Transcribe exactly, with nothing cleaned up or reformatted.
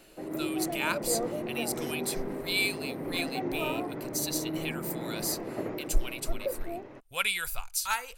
those gaps, and he's going to really, really be a consistent hitter for us in twenty twenty-three. What are your thoughts? I